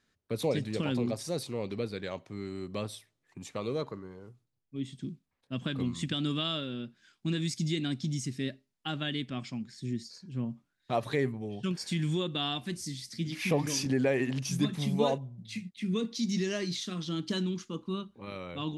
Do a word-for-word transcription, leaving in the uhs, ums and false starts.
De toute façon, elle est C'est devenue trop la importante go. grâce à ça, sinon de base elle est un peu basse. C'est une supernova quoi, mais Oui, c'est tout. Après, bon, comme. Supernova, euh, on a vu ce qu'il dit, un Kid, il s'est fait avaler par Shanks, c'est juste. Genre, Après, bon, Shanks, tu le vois, bah, en fait, c'est juste ridicule. Genre, Shanks il est là et il tu utilise des vois, tu vois, pouvoirs. tu, tu vois Kid, il est là, il charge un canon, je sais pas quoi. Ouais, Bah, ouais. en